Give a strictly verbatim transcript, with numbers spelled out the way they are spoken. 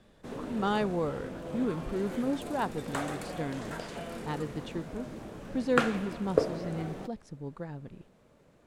On my word, you improve most rapidly, McSternals, added the trooper, preserving his muscles in inflexible gravity.